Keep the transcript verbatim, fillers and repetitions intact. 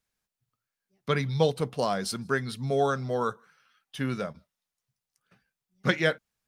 Yep. But he multiplies and brings more and more to them. But yet